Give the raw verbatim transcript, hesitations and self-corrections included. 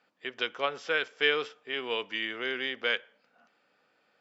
If the concept fails, it will be really bad.